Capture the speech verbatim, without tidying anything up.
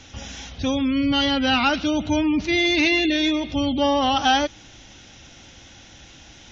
ثم يبعثكم فيه ليقضى